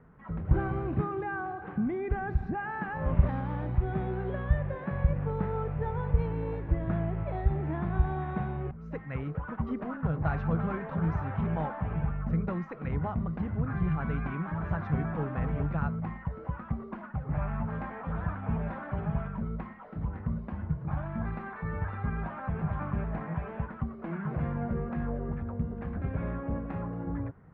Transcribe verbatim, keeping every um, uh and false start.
悉尼、墨爾本兩大賽區同時揭幕，請到悉尼或墨爾本以下地點索取報名表格。